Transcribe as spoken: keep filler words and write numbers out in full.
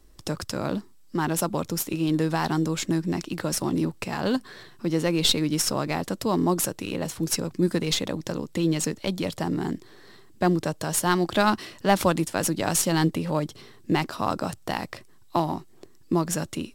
töktől már az abortuszt igénylő várandós nőknek igazolniuk kell, hogy az egészségügyi szolgáltató a magzati életfunkciók működésére utaló tényezőt egyértelműen bemutatta a számukra. Lefordítva ez ugye azt jelenti, hogy meghallgatták a magzati